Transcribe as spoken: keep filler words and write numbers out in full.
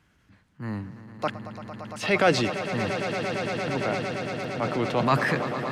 네. 딱 세 가지. 네. 해볼까요? 마크부터. 마크.